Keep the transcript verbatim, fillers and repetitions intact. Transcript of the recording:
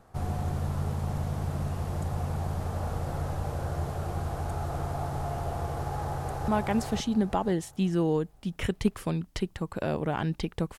Mal ganz verschiedene Bubbles, die so die Kritik von TikTok äh, oder an TikTok